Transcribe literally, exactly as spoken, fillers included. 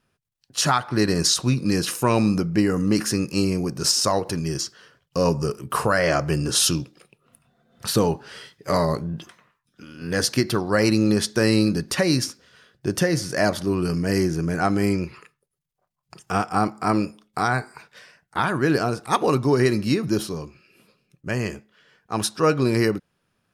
chocolate and sweetness from the beer mixing in with the saltiness of the crab in the soup. So uh, let's get to rating this thing. The taste, the taste is absolutely amazing, man. I mean, I, I'm, I'm, I, I really, I, I want to go ahead and give this a, man, I'm struggling here.